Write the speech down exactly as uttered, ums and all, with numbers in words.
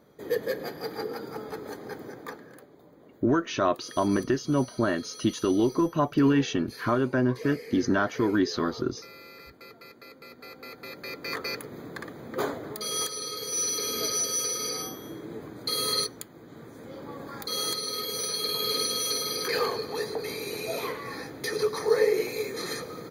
Workshops on medicinal plants teach the local population how to benefit these natural resources.